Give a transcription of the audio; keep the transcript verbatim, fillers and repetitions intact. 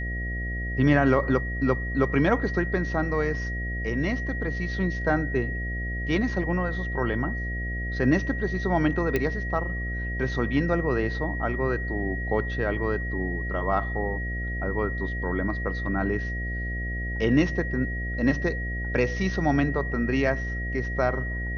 Y mira, lo, lo, lo, lo primero que estoy pensando es, en este preciso instante, ¿tienes alguno de esos problemas? O sea, en este preciso momento deberías estar resolviendo algo de eso, algo de tu coche, algo de tu trabajo, algo de tus problemas personales. En este, ten- en este preciso momento tendrías que estar